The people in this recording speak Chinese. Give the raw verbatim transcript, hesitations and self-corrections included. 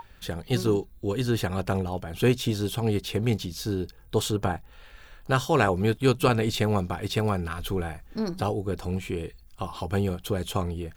想一直、嗯、我一直想要当老板，所以其实创业前面几次都失败。那后来我们又又赚了一千万，把一千万拿出来，嗯，找五个同学啊、好朋友出来创业。